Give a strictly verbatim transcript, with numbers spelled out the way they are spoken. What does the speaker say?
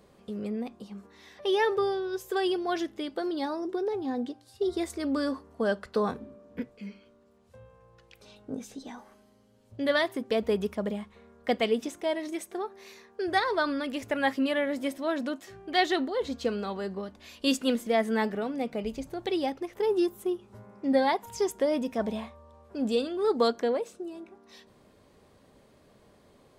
Именно им. Я бы свои, может, и поменяла бы на наггетс, если бы кое-кто не съел. двадцать пятое декабря. Католическое Рождество? Да, во многих странах мира Рождество ждут даже больше, чем Новый год, и с ним связано огромное количество приятных традиций. двадцать шестое декабря. День глубокого снега.